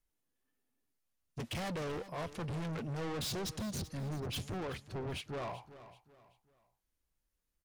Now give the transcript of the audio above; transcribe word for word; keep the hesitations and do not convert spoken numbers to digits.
Mikado offered him no assistance and he was forced to withdraw.